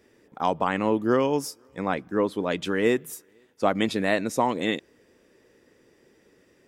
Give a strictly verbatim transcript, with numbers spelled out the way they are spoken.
albino girls and like girls with like dreads. So I mentioned that in the song, and it,